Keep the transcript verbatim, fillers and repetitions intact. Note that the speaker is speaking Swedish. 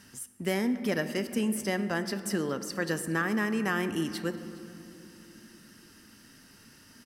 Then get a fifteen stem bunch of tulips for just nine ninety-nine each with